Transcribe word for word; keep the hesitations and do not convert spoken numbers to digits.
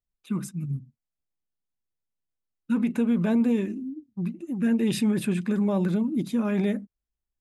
Çok sağ olun. Tabii tabii ben de ben de eşim ve çocuklarımı alırım. İki aile